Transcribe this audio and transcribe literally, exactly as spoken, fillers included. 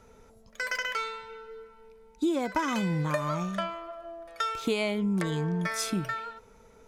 夜半来，天明去。